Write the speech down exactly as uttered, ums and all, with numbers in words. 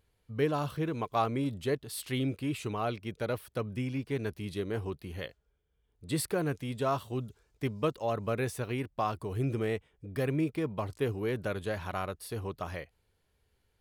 بالآخر مقامی jet stream کی شمال کی طرف تبدیلی کے نتیجے میں ہوتی ہے، جس کا نتیجہ خود تبت اور برصغیر پاک و ہند میں گرمی کے بڑھتے ہوئے درجہ حرارت سے ہوتا ہے۔